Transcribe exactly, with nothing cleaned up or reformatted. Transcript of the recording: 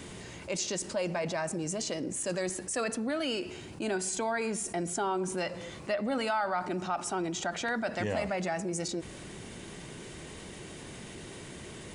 It's just played by jazz musicians. So there's, so it's really, you know, stories and songs that, that really are rock and pop song in structure, but they're yeah. played by jazz musicians.